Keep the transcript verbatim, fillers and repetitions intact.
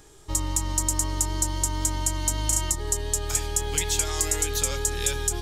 We can chill on the rooftop, yeah.